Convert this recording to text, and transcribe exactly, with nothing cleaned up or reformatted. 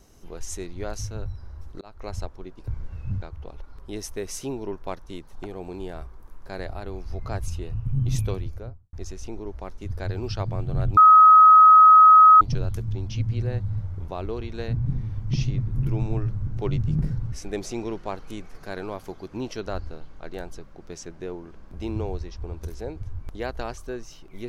serioasă la clasa politică actuală. Este singurul partid din România care are o vocație istorică, este singurul partid care nu și-a abandonat niciodată principiile, valorile și drumul politic. Suntem singurul partid care nu a făcut niciodată alianță cu P S D-ul din nouăzeci până în prezent. Iată, astăzi